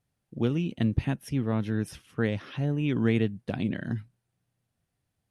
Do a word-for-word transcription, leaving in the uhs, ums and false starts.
Willie and Patsy Rogers for a highly rated diner.